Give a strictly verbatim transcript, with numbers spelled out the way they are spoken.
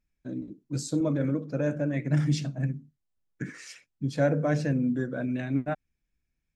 يعني بس هم بيعملوه بطريقة تانية كده مش عارف. مش عارف بقى عشان بيبقى النعناع